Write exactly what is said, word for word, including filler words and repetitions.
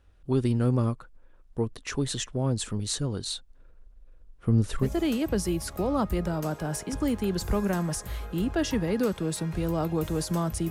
Worthy Nomark brought the choicest wines from his cellars. Bet arī iepazīt skolā piedāvātās izglītības programmas, īpaši veidotos un pielāgotos mācību